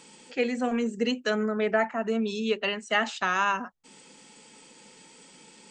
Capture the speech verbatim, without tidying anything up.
Aqueles homens gritando no meio da academia, querendo se achar.